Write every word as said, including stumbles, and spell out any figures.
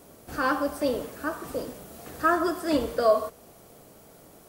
ハーフツインハーフツインハーフツインと